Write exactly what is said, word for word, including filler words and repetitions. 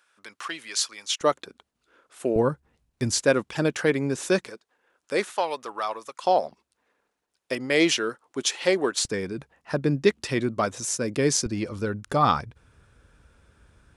have been previously instructed. For, instead of penetrating the thicket, they followed the route of the calm, a measure which Hayward stated had been dictated by the sagacity of their guide.